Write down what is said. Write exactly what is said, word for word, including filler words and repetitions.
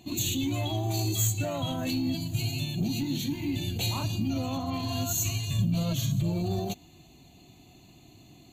Ночном стоит, убежит от нас наш дом.